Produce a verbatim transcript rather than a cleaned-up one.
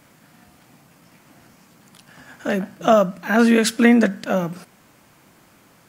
Hi. Uh, as you explained that uh,